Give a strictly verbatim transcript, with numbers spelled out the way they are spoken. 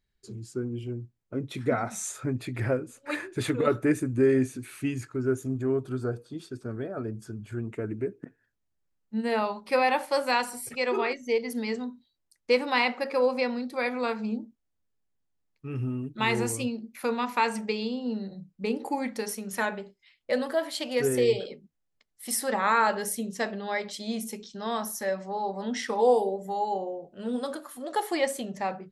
Sim, Sanji. Antigás, antigás. Você chegou a Muito. ter C Ds físicos assim de outros artistas também, além de Junior K L B? Não, que eu era fãzaça, assim, eram mais eles mesmo. Teve uma época que eu ouvia muito Avril Lavigne, Uhum, mas boa. assim, foi uma fase bem, bem curta, assim, sabe? Eu nunca cheguei a Sei. ser fissurado, assim, sabe, num artista que, nossa, eu vou, vou num show, vou. Nu- Nunca, nunca fui assim, sabe?